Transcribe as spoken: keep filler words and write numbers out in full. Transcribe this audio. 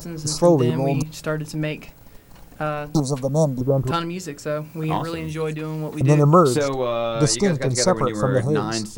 And slowly, then we started to make uh, of the men began to a ton of music. So we awesome. really enjoy doing what we and do. Then emerged, so uh, distinct you guys got and separate when you were from the Haze.